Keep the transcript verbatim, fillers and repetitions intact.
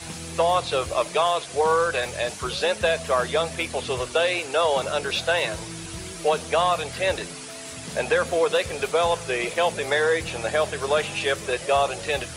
thoughts of, of God's Word and, and present that to our young people so that they know and understand what God intended. And therefore they can develop the healthy marriage and the healthy relationship that God intended